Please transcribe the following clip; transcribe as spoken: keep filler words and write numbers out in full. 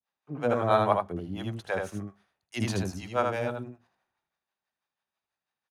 Und wenn wir dann auch bei jedem Treffen intensiver werden